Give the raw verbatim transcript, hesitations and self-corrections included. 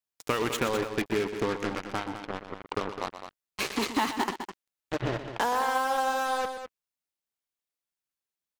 Start with Shelley to give George enough time to talk about the uh,